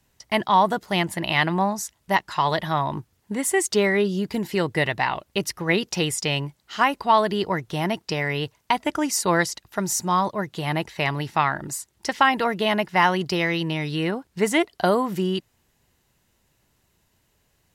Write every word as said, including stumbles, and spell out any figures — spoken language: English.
and all the plants and animals that call it home. This is dairy you can feel good about. It's great tasting, high-quality organic dairy, ethically sourced from small organic family farms. To find Organic Valley Dairy near you, visit O V.